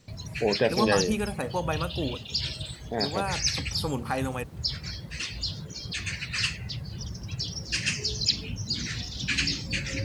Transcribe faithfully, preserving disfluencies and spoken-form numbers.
โอ้แต่หรือว่าบางที่ก็จะใส่พวกใบมะกรูดหรือว่าสมุนไพรลงไป